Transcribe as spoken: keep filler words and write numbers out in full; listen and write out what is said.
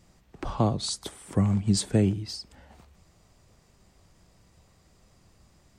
passed from his face.